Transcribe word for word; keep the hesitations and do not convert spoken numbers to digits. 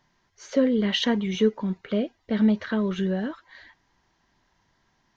Seul l'achat du jeu complet permettra au joueur